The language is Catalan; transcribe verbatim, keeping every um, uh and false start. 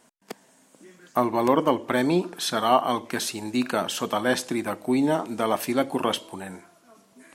El valor del premi serà el que s'indica sota l'estri de cuina de la fila corresponent.